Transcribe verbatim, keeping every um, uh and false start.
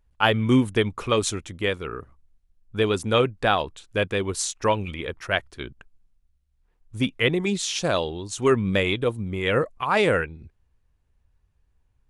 I moved them closer together. There was no doubt that they were strongly attracted. The enemy's shells were made of mere iron.